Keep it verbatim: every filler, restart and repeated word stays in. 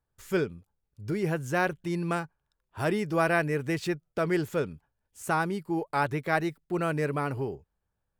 Film दुई हजार तिनमा हरिद्वारा निर्देशित तमिल फिल्म सामीको आधिकारिक पुनःनिर्माण हो।